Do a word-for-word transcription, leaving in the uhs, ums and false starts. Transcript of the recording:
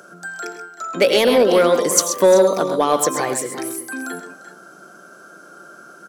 The animal world is full of wild surprises.